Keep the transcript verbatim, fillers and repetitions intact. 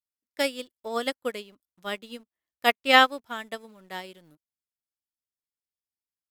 കയ്യിൽ ഓലക്കുടയും വടിയും കട്യാവുഭാണ്ഡവുമുണ്ടായിരുന്നു.